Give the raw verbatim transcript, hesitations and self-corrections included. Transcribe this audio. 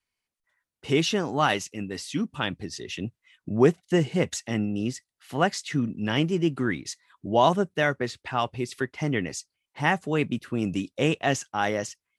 Patient lies in the supine position with the hips and knees flexed to ninety degrees while the therapist palpates for tenderness halfway between the A S I S